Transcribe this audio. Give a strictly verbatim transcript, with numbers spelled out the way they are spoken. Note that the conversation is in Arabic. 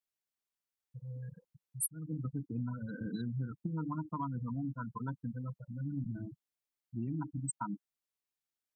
باستخدم بسيط لأن ال في هرمونات طبعًا الهرمون بتاع الprolactin ده لو تعبان بيمنع حدوث حمل.